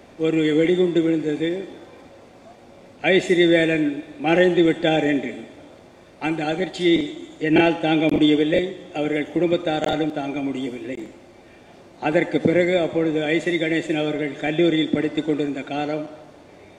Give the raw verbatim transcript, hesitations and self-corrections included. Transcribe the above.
ஒரு வெடிகுண்டு விழுந்தது, ஐஸ்ரீவேலன் மறைந்து விட்டார் என்று. அந்த அதிர்ச்சியை என்னால் தாங்க முடியவில்லை, அவர்கள் குடும்பத்தாராலும் தாங்க முடியவில்லை. அதற்கு பிறகு அப்பொழுது ஐஸ்ரீ கணேசன் அவர்கள் கல்லூரியில் படித்து கொண்டிருந்த காலம்,